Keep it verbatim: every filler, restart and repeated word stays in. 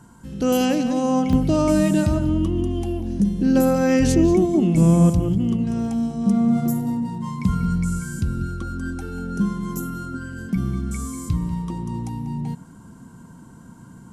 Tươi hồn tôi đắm lời ru ngọt ngào,